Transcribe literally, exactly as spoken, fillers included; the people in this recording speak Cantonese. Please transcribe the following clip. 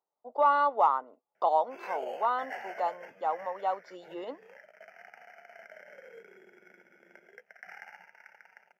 土瓜灣港濤灣附近有冇幼稚園？